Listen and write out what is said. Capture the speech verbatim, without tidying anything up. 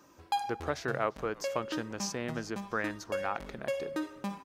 The pressure outputs function the same as if branes were not connected.